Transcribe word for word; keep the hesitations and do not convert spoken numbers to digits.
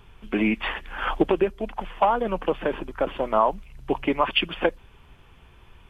blitz. O poder público falha no processo educacional, porque no artigo